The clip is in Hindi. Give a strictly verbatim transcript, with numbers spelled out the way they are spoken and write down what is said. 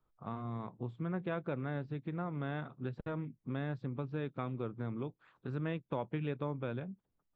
आ, उसमें ना क्या करना है, जैसे कि ना मैं जैसे हम मैं सिंपल से एक काम करते हैं हम लोग। जैसे मैं एक टॉपिक लेता हूँ पहले,